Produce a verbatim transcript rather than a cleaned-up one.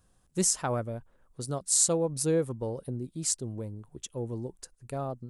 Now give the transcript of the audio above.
This, however, was not so observable in the eastern wing, which overlooked the garden.